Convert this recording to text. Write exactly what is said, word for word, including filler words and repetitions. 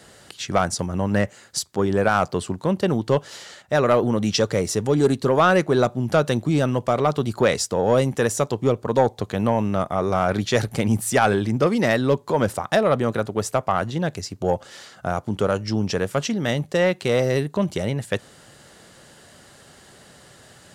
chi ci va insomma non è spoilerato sul contenuto, e allora uno dice ok, se voglio ritrovare quella puntata in cui hanno parlato di questo o è interessato più al prodotto che non alla ricerca iniziale dell'indovinello, come fa? E allora abbiamo creato questa pagina che si può eh, appunto raggiungere facilmente, che contiene in effetti